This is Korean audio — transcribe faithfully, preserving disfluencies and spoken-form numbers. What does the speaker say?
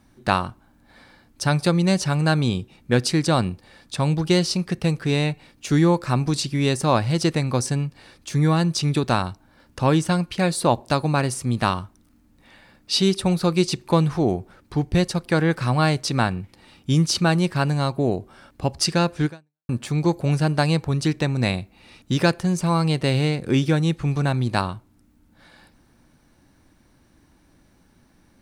있다. 장점인의 장남이 며칠 전 정부계 싱크탱크의 주요 간부 직위에서 해제된 것은 중요한 징조다. 더 이상 피할 수 없다고 말했습니다. 시 총석이 집권 후 부패 척결을 강화했지만 인치만이 가능하고 법치가 불가능한 중국 공산당의 본질 때문에 이 같은 상황에 대해 의견이 분분합니다.